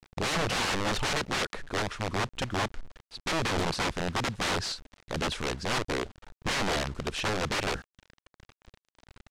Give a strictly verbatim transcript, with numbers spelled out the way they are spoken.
Young John was hard at work, going from group to group, spending himself in good advice, and as for example, no man could have shown a better.